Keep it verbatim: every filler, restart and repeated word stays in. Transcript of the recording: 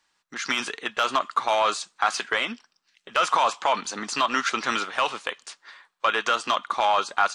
which means it does not cause acid rain. It does cause problems. I mean, it's not neutral in terms of health effect, but it does not cause acid